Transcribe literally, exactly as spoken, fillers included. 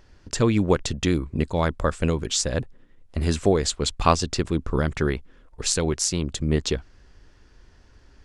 "Tell you what to do," Nikolai Parfenovich said, and his voice was positively peremptory, or so it seemed to Mitya.